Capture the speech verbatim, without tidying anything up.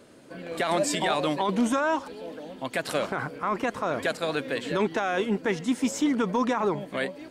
quarante-six gardons. En douze heures? En quatre heures. En quatre heures. quatre heures de pêche. Donc tu as une pêche difficile de beaux gardons. Oui.